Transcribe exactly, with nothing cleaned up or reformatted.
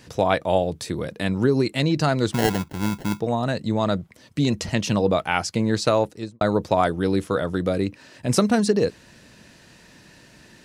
apply all to it. And really, anytime there's more than three people on it, you want to be intentional about asking yourself, is my reply really for everybody? And sometimes it is.